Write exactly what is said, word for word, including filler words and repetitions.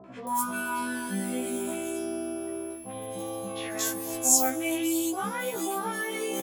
Transforming my life.